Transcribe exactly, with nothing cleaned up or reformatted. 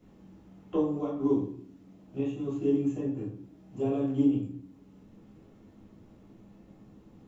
Tongwan Road, National Sailing Centre, Jalan Geni.